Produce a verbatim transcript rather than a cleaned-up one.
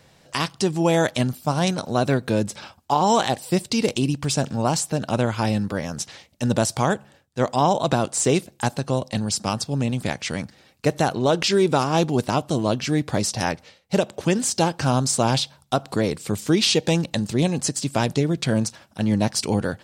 activewear, and fine leather goods, all at fifty to eighty percent less than other high-end brands. And the best part? They're all about safe, ethical, and responsible manufacturing. Get that luxury vibe without the luxury price tag. Hit up quince.com slash upgrade for free shipping and three sixty-five day returns on your next order.